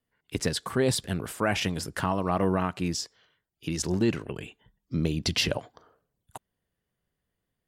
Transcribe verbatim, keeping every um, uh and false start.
It's as crisp and refreshing as the Colorado Rockies. It is literally made to chill.